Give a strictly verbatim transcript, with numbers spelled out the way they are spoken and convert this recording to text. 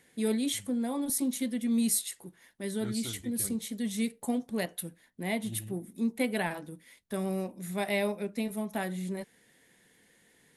E holístico não no sentido de místico, mas Eu sei o holístico que no que é. sentido de completo, né? De Uhum. tipo, integrado. Então, va- é, eu tenho vontade de, né,